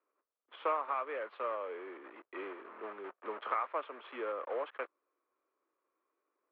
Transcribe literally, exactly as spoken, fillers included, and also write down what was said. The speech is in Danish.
så har vi altså øh, øh, nogle, nogle træffer, som siger overskrift.